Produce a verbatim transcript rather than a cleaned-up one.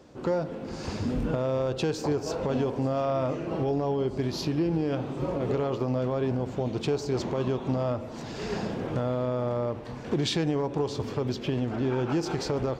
Часть средств пойдет на волновое переселение граждан аварийного фонда, часть средств пойдет на решение вопросов обеспечения в детских садах.